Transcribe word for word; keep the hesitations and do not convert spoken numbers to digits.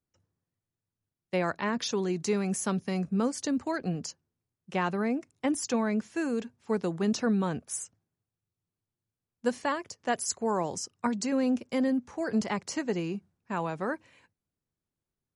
They are actually doing something most important, gathering and storing food for the winter months. The fact that squirrels are doing an important activity, however,